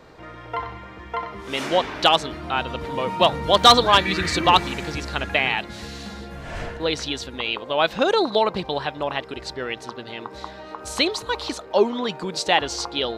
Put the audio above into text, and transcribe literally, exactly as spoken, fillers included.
I mean, what doesn't out of the promote? Well, what doesn't when I'm using Tsubaki because he's kind of bad. At least he is for me. Although I've heard a lot of people have not had good experiences with him. Seems like his only good stat is skill.